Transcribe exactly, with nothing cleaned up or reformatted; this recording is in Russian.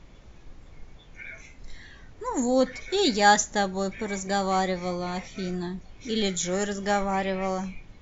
Ну вот, и я с тобой поразговаривала, Афина. Или Джой разговаривала.